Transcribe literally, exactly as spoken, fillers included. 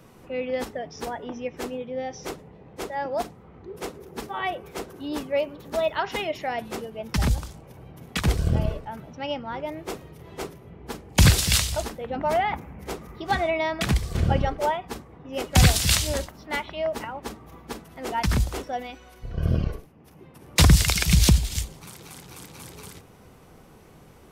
Here, do this, so it's a lot easier for me to do this. So, whoop. Fight. You use Raven's Blade. I'll show you a strategy to go against them. Right, um, is my game lagging? Oh, they jump over that. Keep on hitting him. Oh, jump away. He's gonna try to smash you. Ow. Oh my god, he slowed me.